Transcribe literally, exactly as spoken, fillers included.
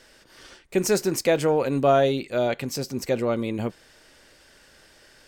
consistent schedule, and by uh, consistent schedule, I mean hope